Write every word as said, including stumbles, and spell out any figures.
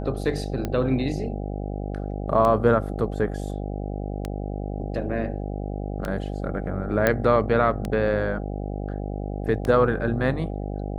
توب ستة في الدوري الانجليزي. اه بيلعب في التوب ستة. تمام. ماشي، اسألك انا. اللاعب ده بيلعب آه، في الدوري الألماني.